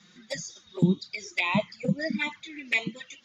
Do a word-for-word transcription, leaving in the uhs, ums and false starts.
This approach is that you will have to remember to